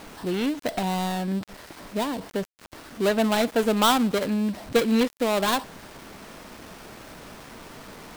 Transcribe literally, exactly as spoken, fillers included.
leave, and yeah, just living life as a mom, getting getting used to all that.